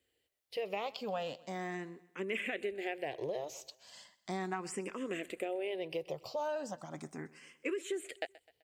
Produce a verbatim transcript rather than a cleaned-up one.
to evacuate, and I knew I didn't have that list. And I was thinking, oh, I'm going to have to go in and get their clothes. I've got to get their, it was just